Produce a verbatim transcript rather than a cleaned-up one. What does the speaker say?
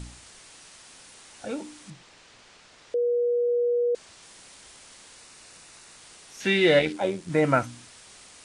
Ayo. Sí, hay, hay demás.